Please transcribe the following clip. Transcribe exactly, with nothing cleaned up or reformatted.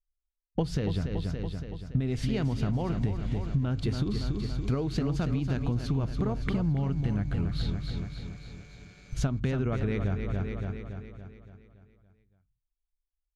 Ou seja, merecíamos a morte, mas Jesus trouxe-nos a vida com sua própria morte na cruz. São Pedro agrega: